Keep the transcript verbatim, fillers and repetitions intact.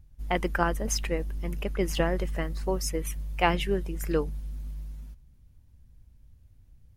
at the Gaza Strip and kept Israel Defense Forces casualties low.